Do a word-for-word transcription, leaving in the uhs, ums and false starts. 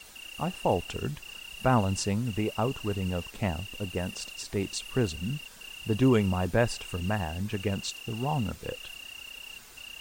I faltered, balancing the outwitting of Camp against State's prison, the doing my best for Madge against the wrong of it.